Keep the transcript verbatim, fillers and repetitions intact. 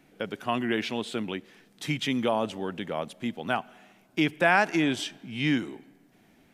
at the Congregational Assembly, teaching God's Word to God's people. Now, if that is you,